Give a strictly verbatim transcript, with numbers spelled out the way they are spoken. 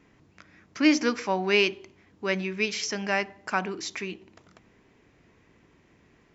please look for Wade when you reach Sungei Kadut Street